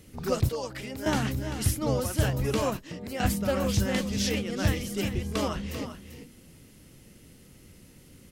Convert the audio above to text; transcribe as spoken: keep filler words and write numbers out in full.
Глоток вина и снова за перо. Неосторожное движение, на везде пятно.